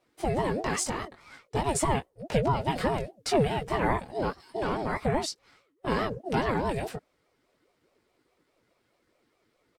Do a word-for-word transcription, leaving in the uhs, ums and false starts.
For them, best at. That makes it people have been coming to me that are not non-marketers, uh, but are looking for